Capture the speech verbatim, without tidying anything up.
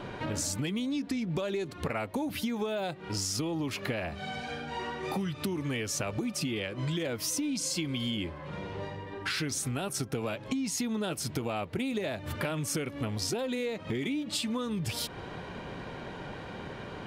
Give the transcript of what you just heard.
Знаменитый балет Прокофьева «Золушка». Культурное событие для всей семьи. шестнадцатого и семнадцатого апреля в концертном зале «Ричмонд».